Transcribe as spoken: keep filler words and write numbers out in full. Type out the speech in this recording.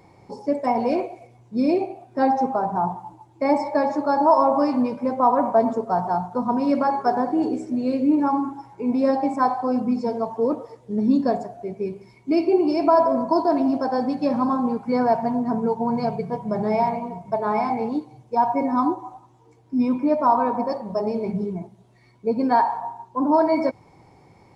उससे पहले ये कर चुका था, टेस्ट कर चुका था और वो एक न्यूक्लियर पावर बन चुका था। तो हमें ये बात पता थी, इसलिए भी हम इंडिया के साथ कोई भी जंग अफोर्ड नहीं कर सकते थे। लेकिन ये बात उनको तो नहीं पता थी कि हम हम न्यूक्लियर वेपन हम लोगों ने अभी तक बनाया नहीं बनाया नहीं या फिर हम न्यूक्लियर पावर अभी तक बने नहीं हैं। लेकिन उन्होंने जब